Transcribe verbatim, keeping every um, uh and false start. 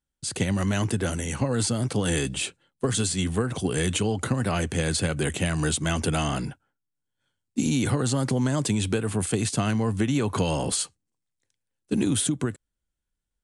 This camera mounted on a horizontal edge versus the vertical edge all current iPads have their cameras mounted on. The horizontal mounting is better for FaceTime or video calls. The new Super